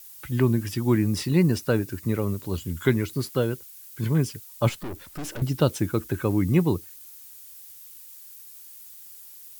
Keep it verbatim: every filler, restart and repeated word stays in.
определенной категории населения ставят их в неравное положение? Конечно, ставят. Понимаете? А что? То есть агитации как таковой не было.